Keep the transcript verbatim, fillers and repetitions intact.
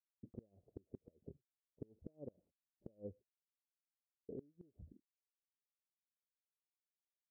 graph specification. So we'll start off. So the easiest